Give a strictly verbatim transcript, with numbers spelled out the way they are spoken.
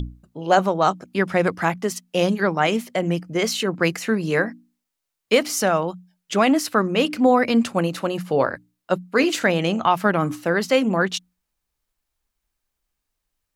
level up your private practice and your life and make this your breakthrough year? If so, join us for Make More in twenty twenty-four, a free training offered on Thursday, March